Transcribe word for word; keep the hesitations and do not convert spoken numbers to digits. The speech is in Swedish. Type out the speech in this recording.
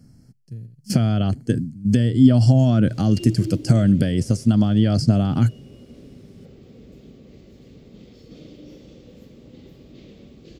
För att det, jag har alltid trott att turn-based, alltså när man gör såna här